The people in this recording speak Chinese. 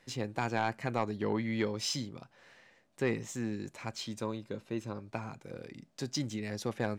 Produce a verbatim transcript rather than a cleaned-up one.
之前大家看到的鱿鱼游戏嘛，这也是它其中一个非常大的，就近几年来说非常